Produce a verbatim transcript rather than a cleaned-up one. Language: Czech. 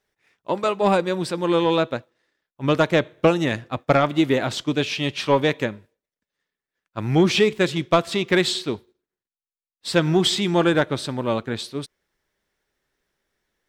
On byl Bohem, jemu se modlilo lépe. On byl také plně a pravdivě a skutečně člověkem. A muži, kteří patří Kristu, se musí modlit, jako se modlil Kristus.